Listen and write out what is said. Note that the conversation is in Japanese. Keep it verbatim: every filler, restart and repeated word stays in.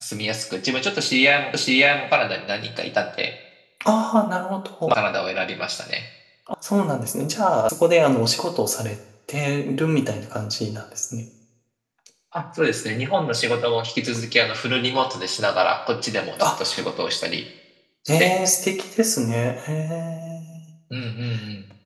住みやすく、自分ちょっと知り合いも、知り合いもカナダに何人かいたんで、ああ、なるほど。カナダを選びましたね。あ、そうなんですね。じゃあ、そこであのお仕事をされてるみたいな感じなんですね。あ、そうですね。日本の仕事も引き続きあのフルリモートでしながら、こっちでもずっと仕事をしたりして。えー、素敵ですね。へー。うんうんうん。